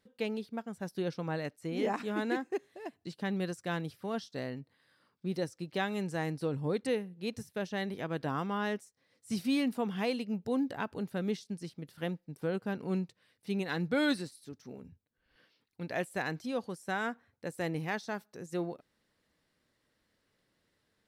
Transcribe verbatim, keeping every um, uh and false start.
rückgängig machen. Das hast du ja schon mal erzählt, ja. Johanna. Ich kann mir das gar nicht vorstellen, wie das gegangen sein soll. Heute geht es wahrscheinlich, aber damals, sie fielen vom heiligen Bund ab und vermischten sich mit fremden Völkern und fingen an, Böses zu tun. Und als der Antiochus sah, dass seine Herrschaft so